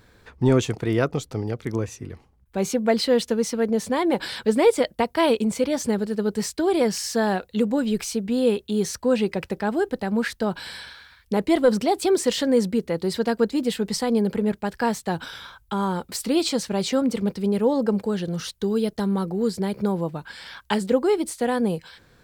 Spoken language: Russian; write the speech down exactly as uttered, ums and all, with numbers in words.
Мне очень приятно, что меня пригласили. Спасибо большое, что вы сегодня с нами. Вы знаете, такая интересная вот эта вот история с любовью к себе и с кожей как таковой, потому что на первый взгляд тема совершенно избитая. То есть вот так вот видишь в описании, например, подкаста а, «Встреча с врачом-дерматовенерологом кожи». Ну что я там могу узнать нового? А с другой ведь стороны,